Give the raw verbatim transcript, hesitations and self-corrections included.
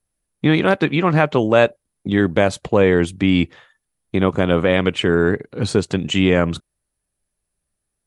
You know, you don't have to. You don't have to let your best players be, you know, kind of amateur assistant G Ms